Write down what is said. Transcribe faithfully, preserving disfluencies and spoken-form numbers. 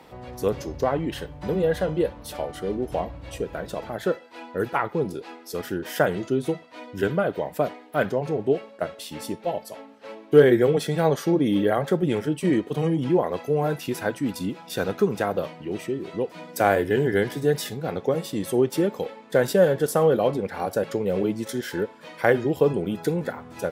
则主抓御审，能言善辩，巧舌如簧，却胆小怕事；而大棍子则是善于追踪，人脉广泛，暗桩众多，但脾气暴躁。对人物形象的梳理也让这部影视剧不同于以往的公安题材剧集，显得更加的有血有肉。在人与人之间情感的关系作为接口，展现这三位老警察在中年危机之时还如何努力挣扎，在